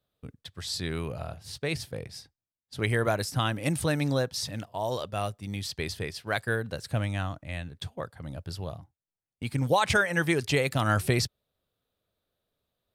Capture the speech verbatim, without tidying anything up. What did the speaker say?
to pursue uh, Space Face. So we hear about his time in Flaming Lips and all about the new Space Face record that's coming out and a tour coming up as well. You can watch our interview with Jake on our Facebook.